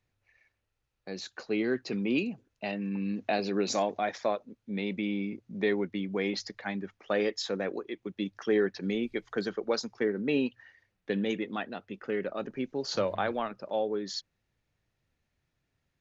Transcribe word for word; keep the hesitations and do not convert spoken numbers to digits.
as clear to me. And as a result, I thought maybe there would be ways to kind of play it so that it would be clearer to me. Because if, if it wasn't clear to me, then maybe it might not be clear to other people. So I wanted to always